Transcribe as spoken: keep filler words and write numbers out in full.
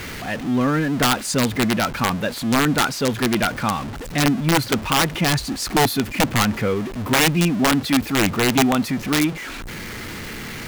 at learn dot sales gravy dot com. That's learn dot sales gravy dot com. And use the podcast exclusive coupon code gravy one two three, gravy one two three.